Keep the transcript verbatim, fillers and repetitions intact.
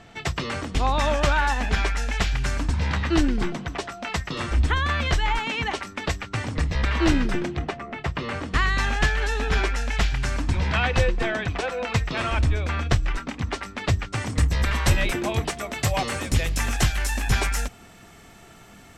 All right. Mm. Hiya, baby. Mm. United, there is little we cannot do in a post of cooperative venture.